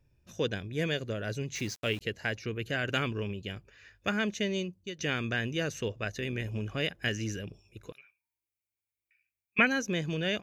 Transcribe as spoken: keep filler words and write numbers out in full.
خودم یه مقدار از اون چیزهایی که تجربه کردم رو میگم و همچنین یه جمع‌بندی از صحبت‌های مهمون‌های عزیزمون میکنم. من از مهمونای